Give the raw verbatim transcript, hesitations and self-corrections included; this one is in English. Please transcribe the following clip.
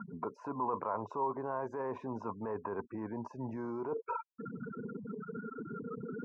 But similar branch organisations have made their appearance in Europe.